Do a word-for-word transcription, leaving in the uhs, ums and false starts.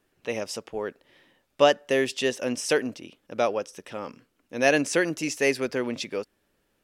they have support, but there's just uncertainty about what's to come. And that uncertainty stays with her when she goes